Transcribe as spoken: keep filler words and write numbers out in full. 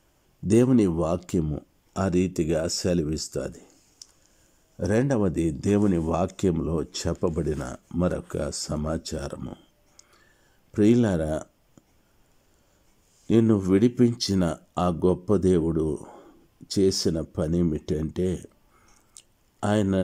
దేవుని వాక్యము ఆ రీతిగా సెలవిస్తుంది. రెండవది, దేవుని వాక్యంలో చెప్పబడిన మరొక సమాచారము. ప్రియులారా, నిన్ను విడిపించిన ఆ గొప్ప దేవుడు చేసిన పని ఏమిటంటే, ఆయన